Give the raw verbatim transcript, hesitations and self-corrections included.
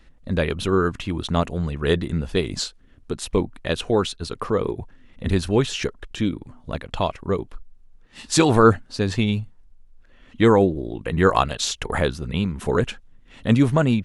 and I observed he was not only red in the face, but spoke as hoarse as a crow, and his voice shook, too, like a taut rope. "Silver," says he, "you're old, and you're honest, or has the name for it, and you've money